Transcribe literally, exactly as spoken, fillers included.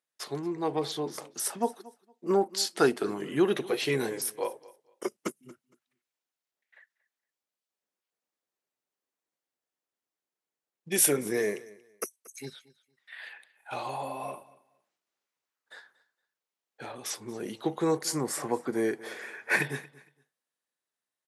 そんな場所、砂漠の地帯っての夜とか冷えないんですか？ですよね。ああ、いや、そんな異国の地の砂漠で